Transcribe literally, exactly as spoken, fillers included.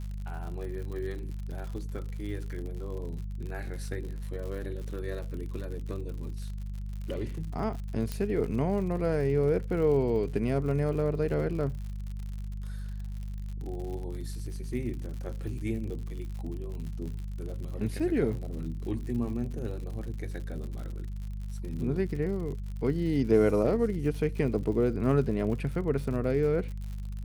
Ah, muy bien, muy bien. Ah, justo aquí escribiendo una reseña. Fui a ver el otro día la película de Thunderbolts. ¿La viste? Ah, ¿en serio? No, no la he ido a ver, pero tenía planeado la verdad ir a verla. Uy, sí, sí, sí, sí, te estás perdiendo peliculón, tú. De las mejores ¿En que serio? ha sacado Marvel. Últimamente de las mejores que ha sacado Marvel. Sin No duda. te creo. Oye, ¿de verdad? Porque yo sabes que tampoco le, no le tenía mucha fe, por eso no la he ido a ver.